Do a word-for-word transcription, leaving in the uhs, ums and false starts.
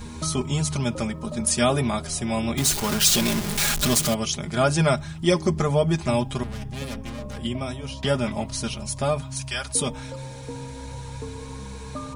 su instrumentalni potencijali maksimalno iskorišćeni. Trostavačna građena, iako je prvobitna autorova ideja bila da ima još jedan opsežan stav, skerco,